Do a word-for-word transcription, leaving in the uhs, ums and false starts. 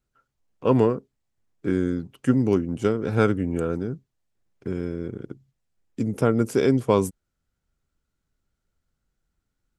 Ama e, gün boyunca ve her gün yani e, interneti en fazla